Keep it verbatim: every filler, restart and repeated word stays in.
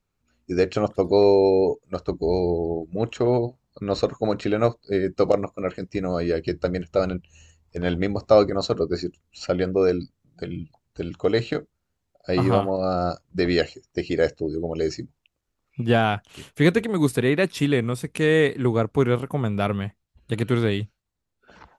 Y de hecho nos tocó, nos tocó mucho, nosotros como chilenos, eh, toparnos con argentinos allá, que también estaban en, en el mismo estado que nosotros, es decir, saliendo del, del, del colegio, ahí Ajá. íbamos a, de viaje, de gira de estudio, como le decimos. Ya. Fíjate que me gustaría ir a Chile. No sé qué lugar podrías recomendarme, ya que tú eres de ahí.